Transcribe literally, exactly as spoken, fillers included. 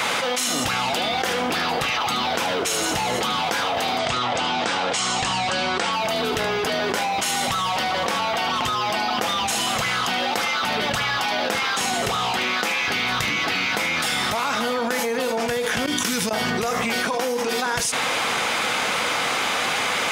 Lucky cold, the last